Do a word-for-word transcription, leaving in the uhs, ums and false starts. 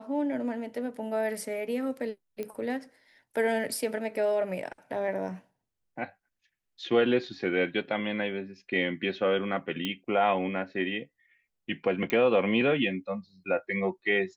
normalmente me pongo a ver series o películas, pero siempre me quedo dormida, la verdad. Suele suceder. Yo también hay veces que empiezo a ver una película o una serie y pues me quedo dormido y entonces la tengo que